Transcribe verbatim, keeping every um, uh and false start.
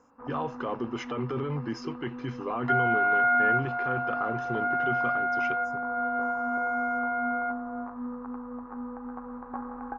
Die Aufgabe bestand darin, die subjektiv wahrgenommene Ähnlichkeit der einzelnen Begriffe einzuschätzen.